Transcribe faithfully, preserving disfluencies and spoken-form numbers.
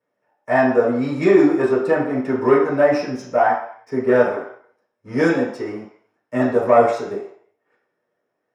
And the E U is attempting to bring the nations back together. Unity and diversity.